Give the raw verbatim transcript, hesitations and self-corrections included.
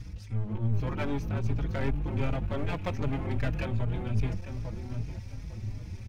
seluruh unsur dan instansi terkait pun diharapkan dapat lebih meningkatkan koordinasi dan koordinasi